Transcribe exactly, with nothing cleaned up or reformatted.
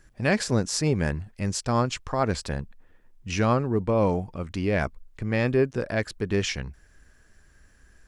An excellent seaman and staunch Protestant, Jean Ribaut of Dieppe, commanded the expedition.